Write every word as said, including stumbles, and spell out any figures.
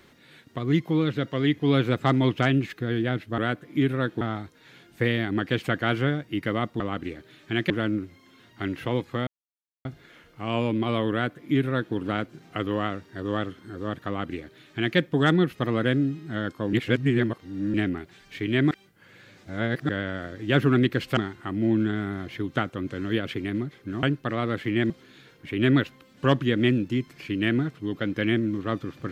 Pel·lícules de pel·lícules de fa molts anys que ja has barat i recordar fer amb aquesta casa i que va a l'Àbria. En aquest en, en solfa el malaurat i recordat Eduard, Eduard, Eduard Calàbria. En aquest programa us parlarem, eh, com ja sabem, de cinema. Cinema eh, que ja és una mica estrany en una ciutat on no hi ha cinemes, no? L'any parlar de cinema, cinemes pròpiament dit cinemes, el que entenem nosaltres per